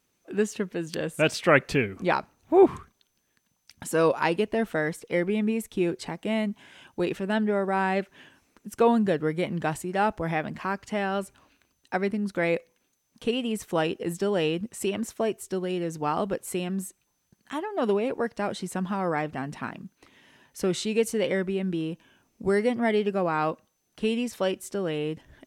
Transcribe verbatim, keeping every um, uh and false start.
This trip is just... That's strike two. Yeah. Whew. So I get there first. Airbnb is cute. Check in. Wait for them to arrive. It's going good. We're getting gussied up. We're having cocktails. Everything's great. Katie's flight is delayed. Sam's flight's delayed as well. But Sam's... I don't know. The way it worked out, she somehow arrived on time. So she gets to the Airbnb. We're getting ready to go out. Katie's flight's delayed.